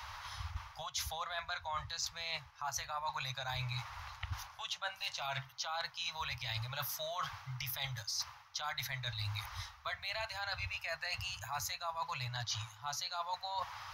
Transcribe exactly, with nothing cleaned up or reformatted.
कुछ four member contest में Hasegawa को लेकर आएंगे, कुछ बंदे चार चार की वो लेके आएंगे, मतलब फोर डिफेंडर्स, चार डिफेंडर लेंगे। बट मेरा ध्यान अभी भी कहता है कि हासेगावा को लेना चाहिए। हासेगावा को